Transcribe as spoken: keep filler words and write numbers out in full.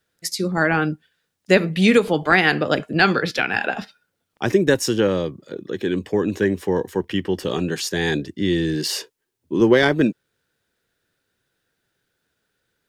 It's too hard on, they have a beautiful brand, but like the numbers don't add up. I think that's such a, like an important thing for, for people to understand is the way I've been